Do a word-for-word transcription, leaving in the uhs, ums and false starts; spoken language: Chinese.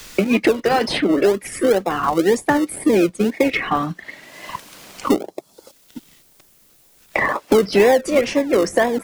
一周都要去五六次吧，我觉得三次已经非常。我觉得健身有三